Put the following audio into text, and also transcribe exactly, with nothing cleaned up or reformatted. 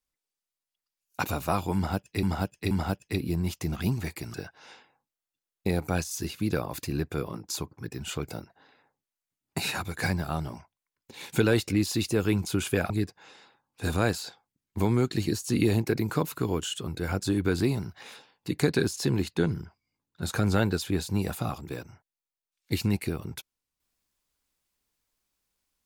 Aber warum hat ihm, hat ihm, hat er ihr nicht den Ring weggenommen? Er beißt sich wieder auf die Lippe und zuckt mit den Schultern. Ich habe keine Ahnung. Vielleicht ließ sich der Ring zu schwer angeht. Wer weiß. Womöglich ist sie ihr hinter den Kopf gerutscht und er hat sie übersehen. Die Kette ist ziemlich dünn. Es kann sein, dass wir es nie erfahren werden. Ich nicke und